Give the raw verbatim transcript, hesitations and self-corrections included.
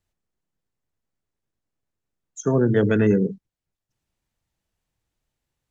شغل اليابانية بقى.